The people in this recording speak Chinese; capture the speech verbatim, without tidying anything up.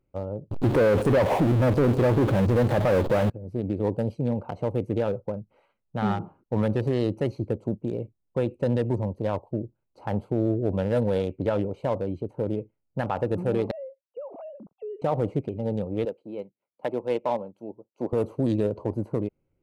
呃一个资料库，那这个资料库可能是跟财报有关，可能是比如说跟信用卡消费资料有关。那我们就是这几个组别会针对不同资料库产出我们认为比较有效的一些策略，那把这个策略交回去给那个纽约的 P M， 他就会帮我们组组合出一个投资策略。